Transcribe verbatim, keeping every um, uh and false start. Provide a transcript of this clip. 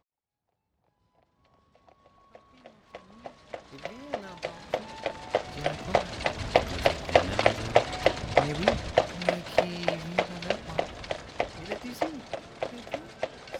C'est lui ou non? Je dirais pas. Mais oui, mais qui est venu avec moi. Il est ici.